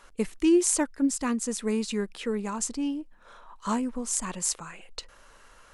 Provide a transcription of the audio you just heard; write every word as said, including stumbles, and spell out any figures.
If these circumstances raise your curiosity, I will satisfy it.